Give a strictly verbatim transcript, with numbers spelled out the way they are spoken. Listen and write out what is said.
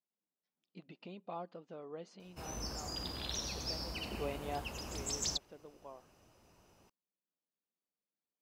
It became part of the Racine County independent Lithuania created after the war.